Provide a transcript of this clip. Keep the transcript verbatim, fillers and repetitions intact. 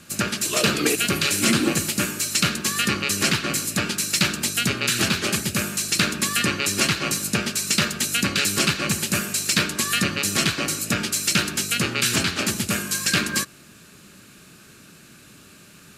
Let me you.